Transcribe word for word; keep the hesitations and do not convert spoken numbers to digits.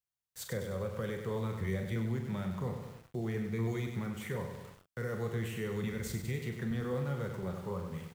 сказала политолог Венди Уитман-Коп, Уинди Уитман-Чоп, работающая в университете Камерона в Оклахоме.